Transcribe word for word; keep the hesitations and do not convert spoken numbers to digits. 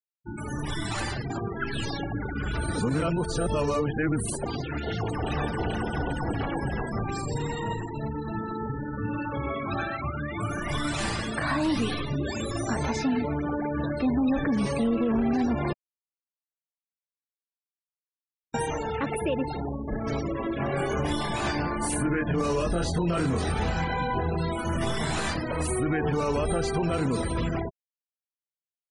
Summeramos çatalar öderiz. Kairi, 私にとてもよく似ている女の子。アクセル。すべては私となるのだ。すべては私となるのだ。